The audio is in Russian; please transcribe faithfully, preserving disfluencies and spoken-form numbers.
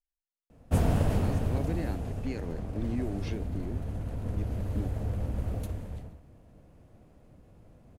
Два варианта. Первое, у нее уже был. Ну,